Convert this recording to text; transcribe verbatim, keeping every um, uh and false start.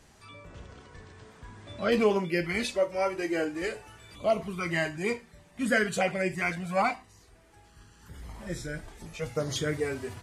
Haydi oğlum gebeş. Bak mavi de geldi. Karpuz da geldi. Güzel bir çarpana ihtiyacımız var. Neyse. Çoktan bir şeyler geldi.